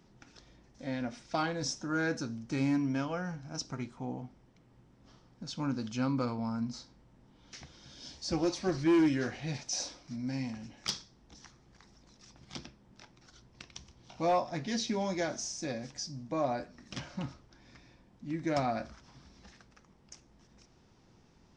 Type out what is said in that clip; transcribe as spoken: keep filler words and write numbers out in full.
And a Finest Threads of Dan Miller. That's pretty cool. That's one of the jumbo ones. So let's review your hits. Man. Well, I guess you only got six, but you got